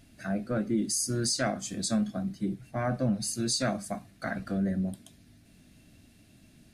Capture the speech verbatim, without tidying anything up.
台各地私校学生团体发动私校法改革联盟